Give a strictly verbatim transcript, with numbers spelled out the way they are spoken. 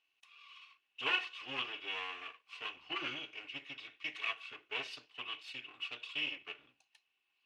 Dort wurde der von Hull entwickelte Pickup für Bässe produziert und vertrieben.